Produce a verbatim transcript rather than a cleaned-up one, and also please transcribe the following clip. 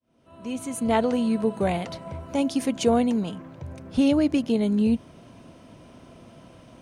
This is Natalie Ubel Grant. Thank you for joining me. Here we begin a new